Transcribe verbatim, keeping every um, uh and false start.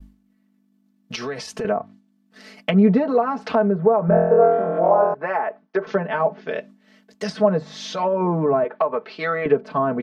dressed it up. And you did last time as well. Methodology was that different outfit. But this one is so like of a period of time. We